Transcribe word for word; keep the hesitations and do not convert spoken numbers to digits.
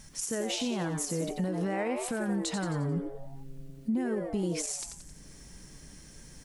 So she answered in a very firm tone, "No, beast."